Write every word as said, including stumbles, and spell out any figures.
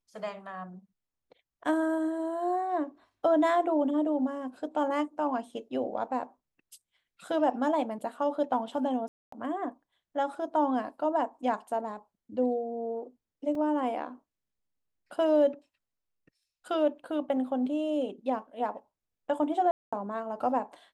แสดงนำอ่าเออน่าดูน่าดูมากคือตอนแรกตองอะคิดอยู่ว่าแบบคือแบบเมื่อไหร่มันจะเข้าคือตองชอบไดโนเสาร์มากแล้วคือตองอะก็แบบอยากจะแบบดูเรียกว่าอะไรอะคือคือคือเป็นคนที่อยากอยากเป็นคนที่ชอบไดโนเสาร์มากแล้วก็แบบ